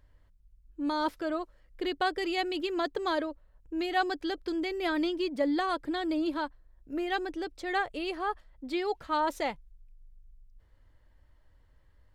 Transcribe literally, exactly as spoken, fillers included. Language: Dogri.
माफ करो, कृपा करियै मिगी मत मारो। मेरा मतलब तुं'दे ञ्याणे गी जल्ला आखना नेईं हा। मेरा मतलब छड़ा एह् हा जे ओह् खास ऐ।